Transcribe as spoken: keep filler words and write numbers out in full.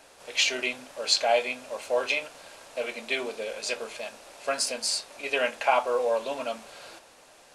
extruding or skiving or forging that we can do with a, a zipper fin. For instance, either in copper or aluminum,